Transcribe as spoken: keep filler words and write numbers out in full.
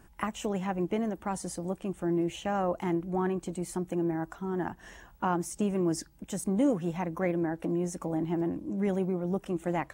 actually having been in the process of looking for a new show and wanting to do something Americana, um, Stephen was just knew he had a great American musical in him, and really we were looking for that